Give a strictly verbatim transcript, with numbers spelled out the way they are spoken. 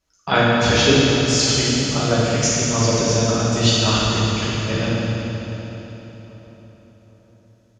Ein Verständigungsfrieden aller Kriegsgegner sollte seiner Ansicht nach den Krieg beenden.